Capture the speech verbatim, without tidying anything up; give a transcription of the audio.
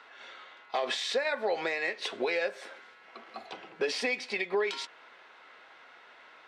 of several minutes with the sixty degrees.